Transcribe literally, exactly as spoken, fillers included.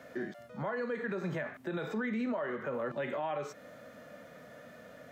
Mario Maker doesn't count. Then a three D Mario pillar, like Odyssey,